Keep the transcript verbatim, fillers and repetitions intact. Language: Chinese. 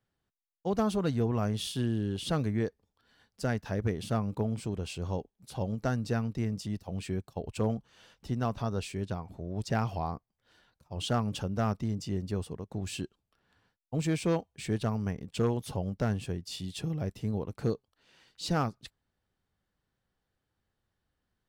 欧大寿的由来是上个月在台北上公诉的时候，从淡江电机同学口中听到他的学长胡家华考上成大电机研究所的故事。同学说，学长每周从淡水骑车来听我的课，下